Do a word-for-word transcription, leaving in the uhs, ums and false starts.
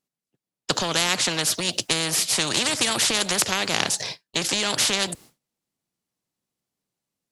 The call to action this week is to, even if you don't share this podcast, if you don't share